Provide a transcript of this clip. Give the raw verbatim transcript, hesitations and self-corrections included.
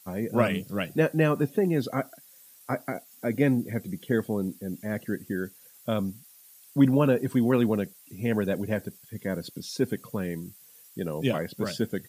Right, right. Um, right. Now, now the thing is, I, I, I again have to be careful and, and accurate here. Um, we'd want to, if we really want to hammer that, we'd have to pick out a specific claim, you know, yeah, by a specific. Right.